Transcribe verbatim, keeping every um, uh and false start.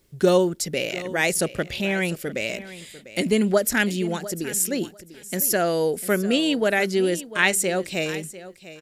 go to bed, go right? To so bed, preparing, right? so for, preparing bed. for bed. And then what time and do you want to be asleep? To be asleep? And so for and me, so what I do is I say, okay, I say, okay,